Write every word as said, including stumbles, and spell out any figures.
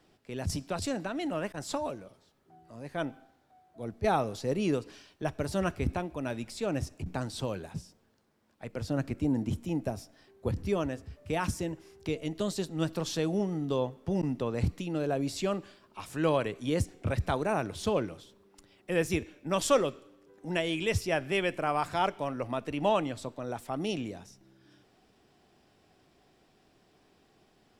que las situaciones también nos dejan solos, nos dejan golpeados, heridos. Las personas que están con adicciones están solas. Hay personas que tienen distintas cuestiones que hacen que entonces nuestro segundo punto, destino de la visión, aflore, y es restaurar a los solos. Es decir, no solo una iglesia debe trabajar con los matrimonios o con las familias.